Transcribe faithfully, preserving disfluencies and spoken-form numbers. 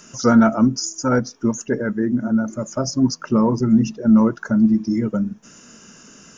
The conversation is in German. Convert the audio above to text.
Auf seine Amtszeit durfte er wegen einer Verfassungsklausel nicht erneut kandidieren.